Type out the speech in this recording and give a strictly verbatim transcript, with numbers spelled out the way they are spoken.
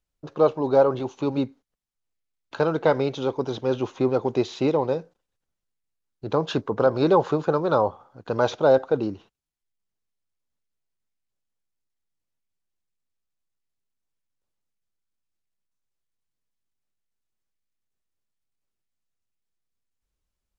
muito próximo lugar onde o filme, canonicamente, os acontecimentos do filme aconteceram, né? Então, tipo, pra mim ele é um filme fenomenal. Até mais pra época dele.